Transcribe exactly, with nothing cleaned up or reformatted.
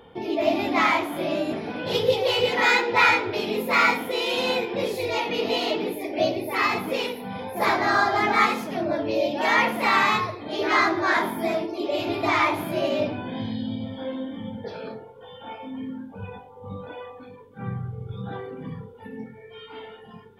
Gideri dersin. İki kelimenden biri sensin. Düşünebilir misin beni sensiz? Sana olan aşkımı bir görsen, inanmazsın ki deli dersin.